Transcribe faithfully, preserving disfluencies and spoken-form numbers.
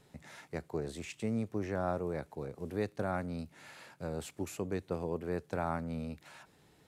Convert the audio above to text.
jako je zjištění požáru, jako je odvětrání, způsoby toho odvětrání.